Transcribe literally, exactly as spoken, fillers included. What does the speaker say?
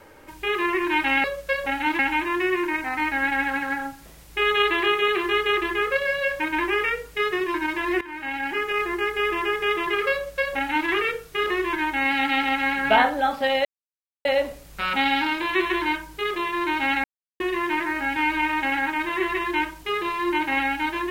Balancer,